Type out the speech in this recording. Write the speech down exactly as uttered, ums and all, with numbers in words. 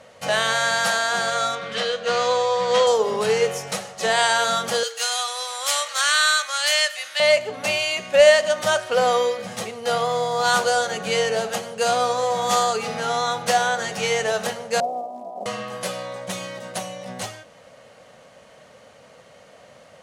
Time to go, it's time to go. Mama, if you make me pick up my clothes, you know I'm gonna get up and go. Oh, you know I'm gonna get up and go.